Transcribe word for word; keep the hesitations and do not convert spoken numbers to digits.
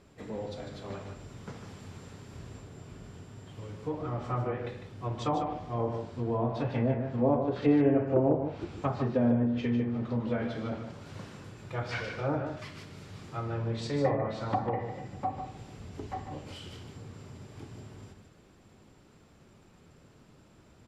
Four times time. So we put our fabric on top of the water here. The water's here in a form, passes down the tube and comes out of a gasket there. And then we seal our sample. Oops.